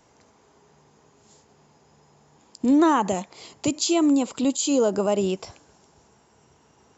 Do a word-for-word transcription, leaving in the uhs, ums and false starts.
надо ты чем мне включила говорит